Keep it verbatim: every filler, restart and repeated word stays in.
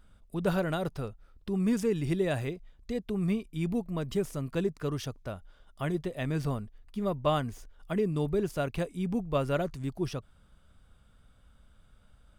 उदाहरणार्थ, तुम्ही जे लिहिले आहे ते तुम्ही ईबुकमध्ये संकलित करू शकता आणि ते ॲमेझॉन किंवा बार्न्स आणि नोबल सारख्या ईबुक बाजारात विकू शकता.